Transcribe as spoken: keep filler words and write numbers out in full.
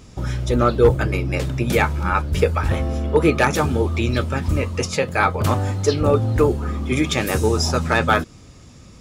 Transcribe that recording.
ကျွန်တော်တို့အနေနဲ့သိရမှာဖြစ်ပါတယ်။ Okay ဒါကြောင့်မို့ဒီနံပါတ်နှစ်တစ်ချက်ကပေါ့နော်ကျွန်တော်တို့ YouTube channel ကို subscribe